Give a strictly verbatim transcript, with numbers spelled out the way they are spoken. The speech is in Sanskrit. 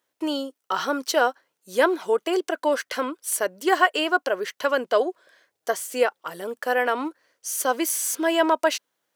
पत्नी अहं च यं होटेल्प्रकोष्ठं सद्यः एव प्रविष्टवन्तौ तस्य अलङ्करणं सविस्मयम् अपश्यम्।